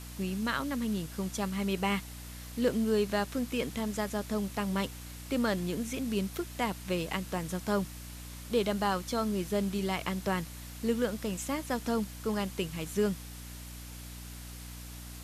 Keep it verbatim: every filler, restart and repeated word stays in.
Quý Mão năm hai nghìn không trăm hai mươi ba, lượng người và phương tiện tham gia giao thông tăng mạnh, tiềm ẩn những diễn biến phức tạp về an toàn giao thông. Để đảm bảo cho người dân đi lại an toàn, lực lượng cảnh sát giao thông, Công an tỉnh Hải Dương